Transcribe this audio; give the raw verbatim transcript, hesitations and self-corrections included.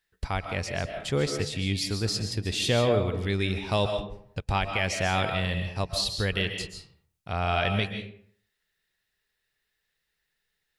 podcast app of choice that you use to listen to the show. It would really help the podcast out and help spread it uh, and make